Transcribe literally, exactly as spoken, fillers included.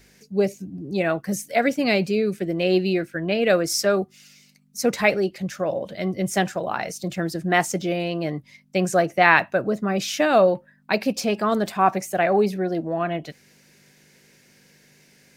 with, you know, because everything I do for the Navy or for NATO is so, so tightly controlled and, and centralized in terms of messaging and things like that. But with my show, I could take on the topics that I always really wanted to